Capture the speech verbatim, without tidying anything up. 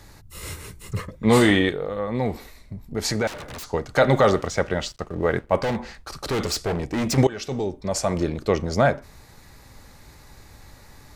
Ну и, ну, всегда происходит. Ну, каждый про себя примерно что такое говорит. Потом, кто это вспомнит? И тем более, что было на самом деле, никто же не знает.